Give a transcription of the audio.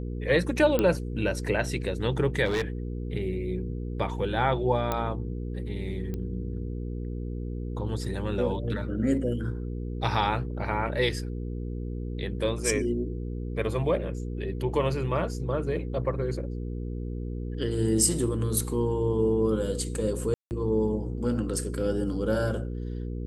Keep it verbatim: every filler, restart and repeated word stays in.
He escuchado las, las clásicas, ¿no? Creo que, a ver, eh, Bajo el agua, eh, ¿cómo se llama la Todo el otra? planeta. Ajá, ajá, esa. Entonces, Sí, pero son buenas. Eh, ¿Tú conoces más, más de él, aparte de esas? eh, sí, yo conozco La chica de fuego, bueno, las que acabas de nombrar.